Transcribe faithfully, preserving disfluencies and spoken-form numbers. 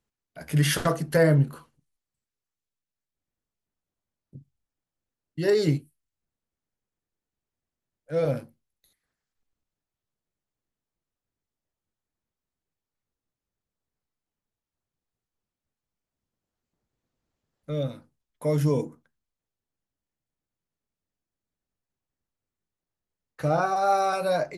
aquele choque térmico. E aí? Ah, ah, qual jogo? Cara,